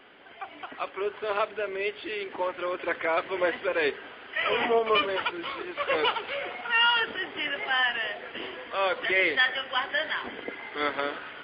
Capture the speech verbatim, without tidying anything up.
A produção rapidamente encontra outra capa, mas peraí. Um bom momento de descanso. Não, Tantino, para. Ok. Na verdade, eu guardo não. Aham.